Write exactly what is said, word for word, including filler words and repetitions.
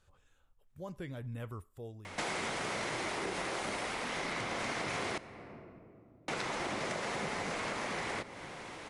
One thing I never fully...